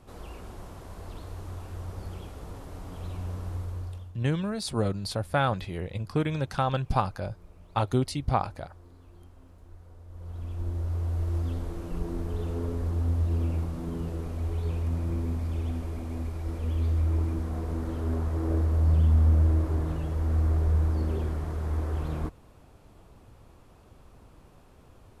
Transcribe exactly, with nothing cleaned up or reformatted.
Numerous rodents are found here, including the common paca, Agouti paca.